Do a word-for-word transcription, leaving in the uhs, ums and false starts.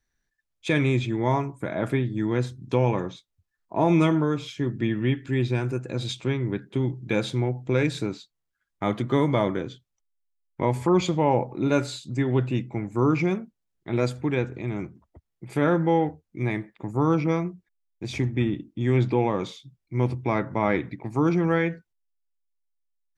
Chinese yuan for every U S dollars. All numbers should be represented as a string with two decimal places. How to go about this? Well, first of all, let's deal with the conversion, and let's put it in a variable named conversion. It should be U S dollars multiplied by the conversion rate.